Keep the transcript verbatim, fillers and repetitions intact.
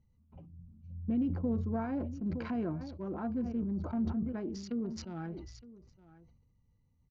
Many cause riots and chaos, while others even contemplate suicide.